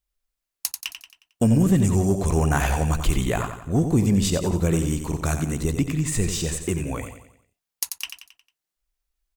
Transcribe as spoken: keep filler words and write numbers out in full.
Umuthi ni gugukorwo na heho makiria guku ithimi cia urugari igikuruka nginyagia degree Celsius imwe.